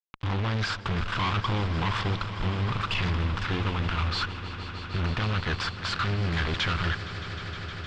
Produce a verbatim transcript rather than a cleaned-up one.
Always the methodical, muffled boom of cannon through the windows, and the delegates screaming at each other.